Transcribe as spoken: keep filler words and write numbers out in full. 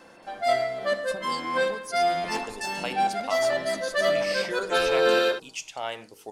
Tighten as possible. Be sure to check each time before